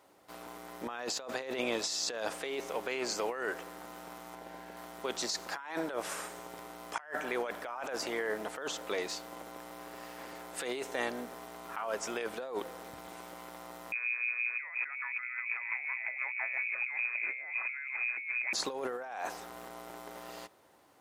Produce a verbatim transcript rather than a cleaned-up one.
My subheading is uh, Faith Obeys the Word, which is kind of partly what got us here in the first place. Faith and how it's lived out. Slow to wrath.